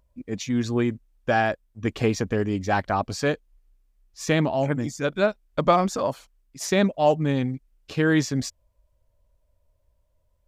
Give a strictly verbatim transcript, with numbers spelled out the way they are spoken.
it's usually that the case that they're the exact opposite. Sam Altman Have he said that about himself. Sam Altman carries himself